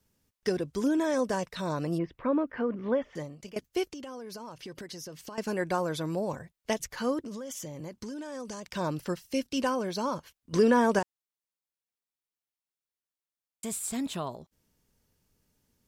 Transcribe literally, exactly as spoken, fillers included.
Go to Blue Nile dot com and use promo code LISTEN to get fifty dollars off your purchase of five hundred dollars or more. That's code LISTEN at Blue Nile dot com for fifty dollars off. Blue Nile dot com. Essential.